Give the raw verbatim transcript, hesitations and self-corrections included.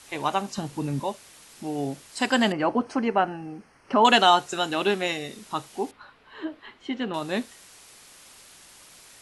와장창 보는 거. 뭐 최근에는 여고투리반 겨울에 나왔지만 여름에 봤고 시즌 원을